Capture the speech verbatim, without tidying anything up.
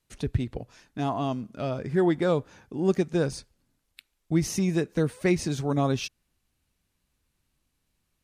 to people. Now, um, uh, here we go. Look at this. We see that their faces were not ashamed.